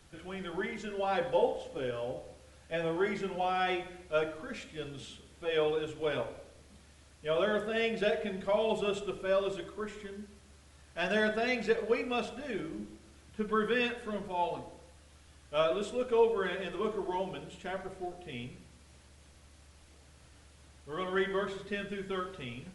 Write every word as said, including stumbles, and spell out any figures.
between the reason why bolts fell and the reason why uh, Christians fail as well. You know, there are things that can cause us to fail as a Christian, and there are things that we must do to prevent from falling. Uh, let's look over in, in the book of Romans, chapter fourteen. We're going to read verses ten through thirteen.